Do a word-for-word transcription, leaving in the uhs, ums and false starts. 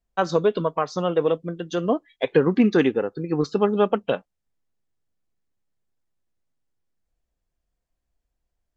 কাজ হবে তোমার পার্সোনাল ডেভেলপমেন্টের জন্য একটা রুটিন তৈরি করা। তুমি কি বুঝতে পারছো ব্যাপারটা?